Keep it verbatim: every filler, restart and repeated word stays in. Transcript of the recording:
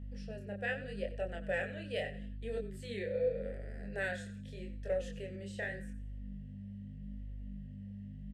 Щось, напевно, є. Та, напевно, є. І от ці е, наші такі трошки міщанські